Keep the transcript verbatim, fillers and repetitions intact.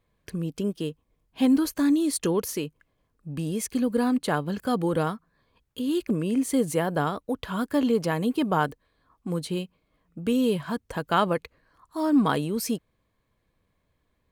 meeting के हिंदुस्तानी store से बीस किलोग्राम चावल का बोरा एक मील से ज़्यादा उठा कर ले जाने के बाद मुझे बेहद थकावट और मायूसी